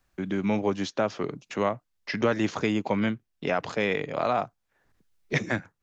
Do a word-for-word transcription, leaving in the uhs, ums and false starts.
de membres du staff, euh, tu vois. Tu dois l'effrayer quand même. Et après, voilà.